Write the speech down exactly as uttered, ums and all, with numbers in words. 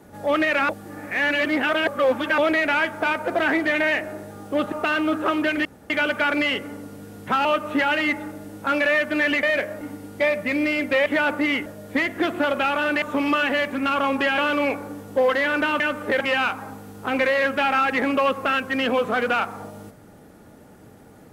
ਉਹਨੇ ਰਾਜ ਐ ਨਹੀਂ ਹਰ ਟਰੋਫੀ ਦਾ ਉਹਨੇ ਰਾਜ ਤਾਕਤ ਰਾਹੀਂ ਦੇਣਾ। ਤੁਸੀਂ ਤੁਹਾਨੂੰ ਸਮਝਣ ਦੀ ਗੱਲ ਕਰਨੀ। ਅਠਾਰਾਂ ਸੌ ਛਿਆਲੀ ਅੰਗਰੇਜ਼ ਨੇ ਲਿਖੇ ਕਿ ਜਿੰਨੀ ਦੇਖਿਆ ਸੀ ਸਿੱਖ ਸਰਦਾਰਾਂ ਨੇ ਸੁੰਮਾਂ ਹੇਠ ਨਾ ਰੌਂਦਿਆਂ ਨੂੰ ਘੋੜਿਆਂ ਦਾ ਸਿਰ ਗਿਆ। ਅੰਗਰੇਜ਼ ਦਾ ਰਾਜ ਹਿੰਦੁਸਤਾਨ 'ਚ ਨਹੀਂ ਹੋ ਸਕਦਾ।